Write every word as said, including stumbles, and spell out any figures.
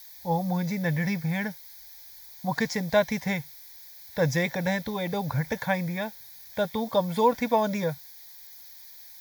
ओ मुंहिंजी नंढड़ी भेण, मूंखे चिंता थी थिए त जेकॾहिं तूं एॾो घटि खाईंदीअं त तूं कमज़ोर थी पवंदीअ।